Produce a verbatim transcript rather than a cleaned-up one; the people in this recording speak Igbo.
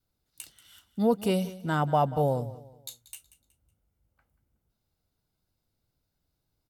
Nwoke na-agba bọọlụ